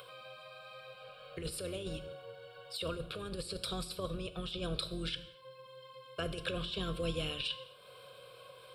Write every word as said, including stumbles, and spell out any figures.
Le soleil, sur le point de se transformer en géante rouge, va déclencher un voyage.